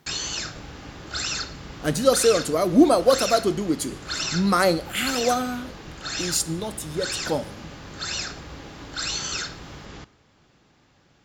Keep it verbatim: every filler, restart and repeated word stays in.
And Jesus said unto her, Woman, what have I to do with you? My hour is not yet come.